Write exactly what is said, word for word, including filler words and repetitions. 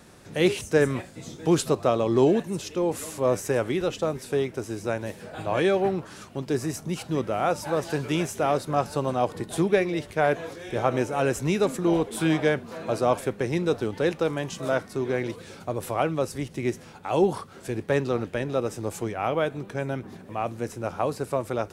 echtem Pustertaler Lodenstoff, war sehr widerstandsfähig. Das ist eine Neuerung und es ist nicht nur das, was den Dienst ausmacht, sondern auch die Zugänglichkeit. Wir haben jetzt alles Niederflurzüge, also auch für behinderte und ältere Menschen leicht zugänglich, aber vor allem, was wichtig ist, auch für die Pendlerinnen und Pendler, dass sie noch früh arbeiten können, am Abend, wenn sie nach Hause fahren, vielleicht